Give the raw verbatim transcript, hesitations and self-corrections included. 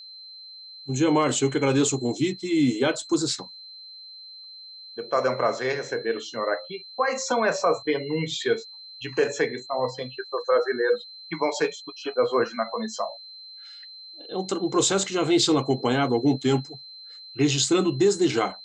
Bom dia, Márcio. Eu que agradeço o convite e à disposição. Deputado, é um prazer receber o senhor aqui. Quais são essas denúncias de perseguição aos cientistas brasileiros que vão ser discutidas hoje na comissão? É um, um processo que já vem sendo acompanhado há algum tempo, registrando desde já